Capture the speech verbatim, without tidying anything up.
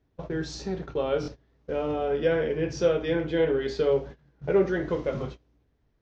there's Santa Claus. Uh, yeah, and it's uh, the end of January, so I don't drink Coke that much.